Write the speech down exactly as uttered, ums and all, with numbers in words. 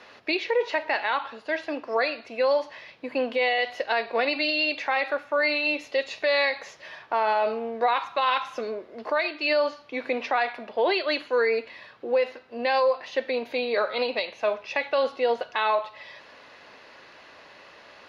be sure to check that out because there's some great deals. You can get uh, Gwenny B, try for free, Stitch Fix, um, Roxbox, some great deals you can try completely free with no shipping fee or anything. So check those deals out.